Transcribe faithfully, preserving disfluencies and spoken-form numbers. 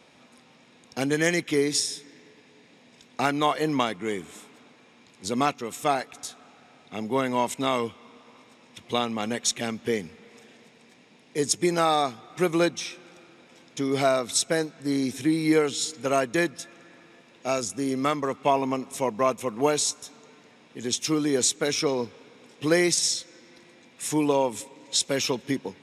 And in any case, I'm not in my grave. As a matter of fact, I'm going off now to plan my next campaign. It's been a privilege to have spent the three years that I did as the Member of Parliament for Bradford West. It is truly a special place full of special people.